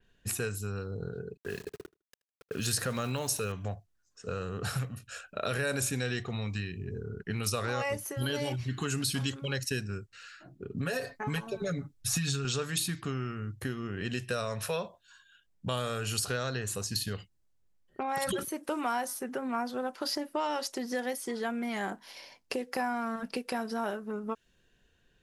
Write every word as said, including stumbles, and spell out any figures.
seize. Euh, jusqu'à maintenant, c'est bon. Euh, rien n'est signalé, comme on dit. Il nous a rien Ouais, c'est donné, vrai. donc du coup, je me suis déconnecté de. Mais, mais quand même, si je- j'avais su que, que il était un fa, bah, je serais allé, ça c'est sûr. Parce Ouais, bah que, c'est dommage, c'est dommage. La prochaine fois, je te dirai si jamais euh, quelqu'un quelqu'un vient,